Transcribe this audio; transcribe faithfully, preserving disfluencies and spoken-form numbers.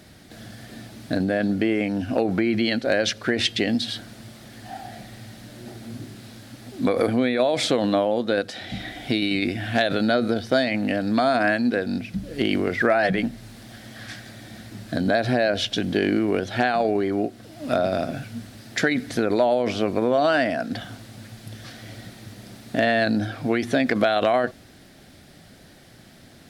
and then being obedient as Christians. But we also know that he had another thing in mind, and he was writing, and that has to do with how we uh, treat the laws of the land. And we think about our